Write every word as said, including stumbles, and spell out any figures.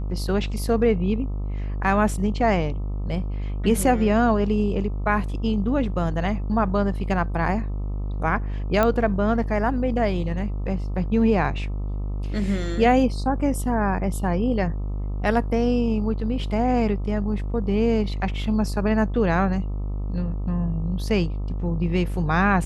pessoas que sobrevivem a um acidente aéreo, né? Esse Uhum. avião, ele, ele parte em duas bandas, né? Uma banda fica na praia, lá, e a outra banda cai lá no meio da ilha, né? Perto perto de um riacho. E Uhum. aí, só que essa, essa ilha, ela tem muito mistério, tem alguns poderes, acho que chama sobrenatural, né? Não, não, não sei, tipo, de ver fumaça,